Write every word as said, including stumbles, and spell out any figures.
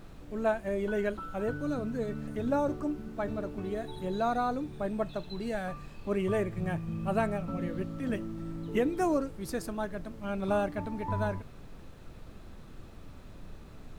உள்ள இலைகள், அதே போல் வந்து எல்லாருக்கும் பயன்படக்கூடிய, எல்லாராலும் பயன்படுத்தக்கூடிய ஒரு இலை இருக்குங்க. அதாங்க நம்முடைய வெற்றிலை. எந்த ஒரு விசேஷமாக இருக்கட்டும், நல்லா இருக்கட்டும், கெட்டதாக இருக்கட்டும்,